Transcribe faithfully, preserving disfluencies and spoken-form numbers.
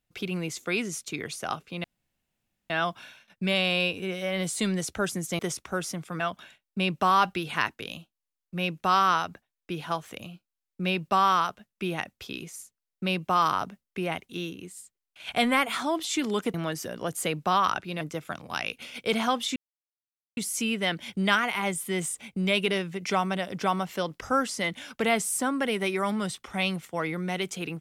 repeating these phrases to yourself, you know, you know, may, and assume this person's name, this person from, you know, may Bob be happy. May Bob be healthy. May Bob be at peace. May Bob be at ease. And that helps you look at them as, let's say, Bob, you know, a different light. It helps you see them not as this negative drama, drama-filled person, but as somebody that you're almost praying for, you're meditating